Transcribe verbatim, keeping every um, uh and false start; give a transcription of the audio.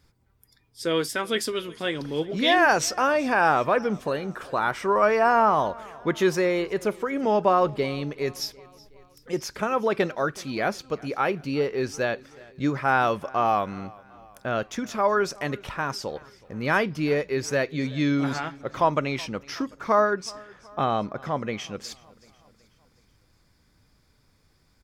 So it sounds like someone's been playing a mobile game? Yes, I have. I've been playing Clash Royale, which is a it's a free mobile game. It's it's kind of like an R T S, but the idea is that you have um, uh, two towers and a castle. And the idea is that you use uh-huh. a combination of troop cards, um, a combination of